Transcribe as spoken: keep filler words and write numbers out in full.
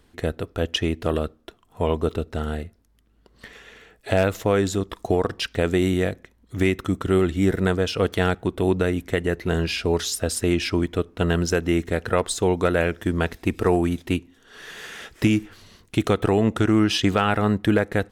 a pecsét alatt hallgat a táj. Elfajzott korcs kevélyek, vétkükről hírneves atyák utódai kegyetlen sors szeszély sújtotta nemzedékek rabszolgalelkű megtipróiti. Ti, kik a trón körül siváran tülekedtek,